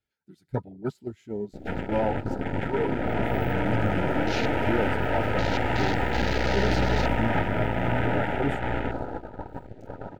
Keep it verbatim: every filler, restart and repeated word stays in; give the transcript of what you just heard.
There's a couple Whistler shows as well. It's a